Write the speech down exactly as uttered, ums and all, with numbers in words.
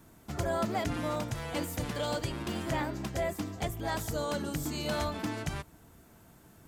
Problemón, el centro de inmigrantes es la solución.